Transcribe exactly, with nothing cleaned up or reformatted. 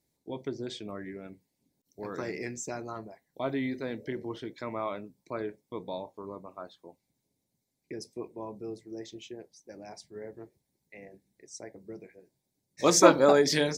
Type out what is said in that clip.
What position are you in? Or I play in? inside linebacker. Why do you think people should come out and play football for Lebanon High School? Because football builds relationships that last forever, and it's like a brotherhood. What's up, L H S?